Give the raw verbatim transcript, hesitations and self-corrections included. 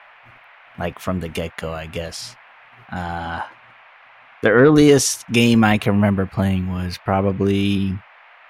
like from the get-go, I guess. Uh, the earliest game I can remember playing was probably